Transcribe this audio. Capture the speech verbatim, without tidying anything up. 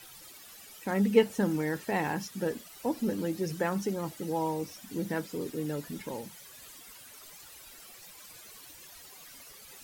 trying to get somewhere fast, but ultimately just bouncing off the walls with absolutely no control.